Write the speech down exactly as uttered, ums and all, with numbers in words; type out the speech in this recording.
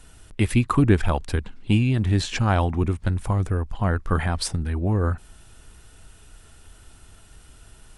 If he could have helped it, he and his child would have been farther apart perhaps than they were.